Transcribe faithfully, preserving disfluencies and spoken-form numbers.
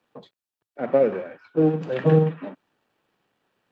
I apologize.